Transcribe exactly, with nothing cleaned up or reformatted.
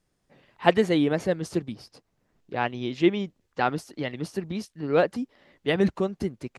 حد زي مثلا مستر بيست. يعني جيمي بتاع مستر يعني مستر بيست دلوقتي بيعمل كونتنت